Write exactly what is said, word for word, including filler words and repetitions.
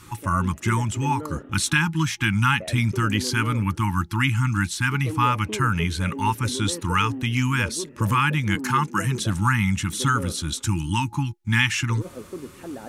firm of Jones Walker, established in nineteen thirty-seven with over three hundred seventy-five attorneys and offices throughout the U S, providing a comprehensive range of services to a local, national,